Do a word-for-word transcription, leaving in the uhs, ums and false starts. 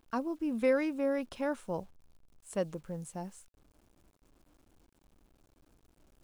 "I will be very, very careful," said the princess.